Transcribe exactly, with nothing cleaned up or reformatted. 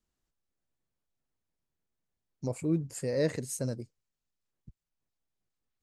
المفروض في آخر السنة دي.